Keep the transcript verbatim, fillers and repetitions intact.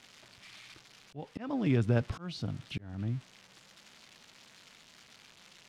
Well, Emily is that person, Jeremy.